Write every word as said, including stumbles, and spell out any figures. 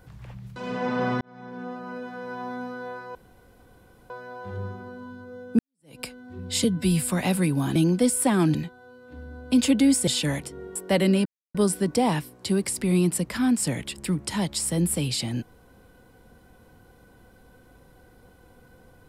Music should be for everyone. This sound. Introduce a shirt that enables the deaf to experience a concert through touch sensation.